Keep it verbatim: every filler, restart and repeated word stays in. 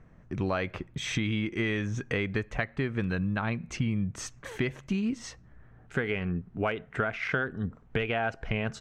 like she is a detective in the nineteen fifties. Friggin' white dress shirt and big ass pants.